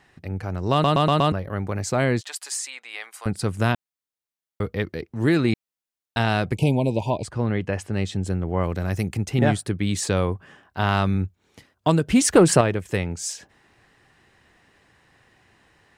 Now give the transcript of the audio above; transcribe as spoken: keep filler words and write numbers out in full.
in kind of London, like around Buenos Aires, just to see the influence of that. It, it really uh, became one of the hottest culinary destinations in the world, and I think continues yeah. to be so. Um, on the Pisco side of things,